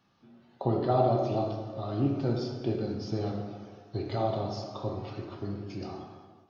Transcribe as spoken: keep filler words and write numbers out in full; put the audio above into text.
Colgadas las raíces deben ser regadas con frecuencia.